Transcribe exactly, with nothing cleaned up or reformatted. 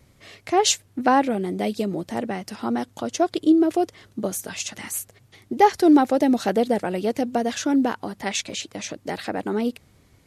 کشف و رانندگی موتر به اتهام قاچاق این مواد بازداشت شده است. ده تن مواد مخدر در ولایت بدخشان به آتش کشیده شد. در خبرنامه